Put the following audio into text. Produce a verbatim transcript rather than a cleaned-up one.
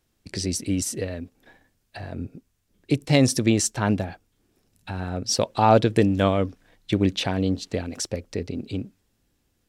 because he's, he's um, um, it tends to be standard. Uh, so out of the norm, you will challenge the unexpected in, in